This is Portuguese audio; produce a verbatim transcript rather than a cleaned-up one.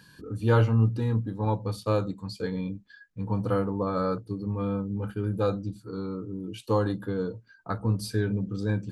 viajam no tempo e vão ao passado e conseguem encontrar lá toda uma, uma realidade dif- eh, histórica a acontecer no presente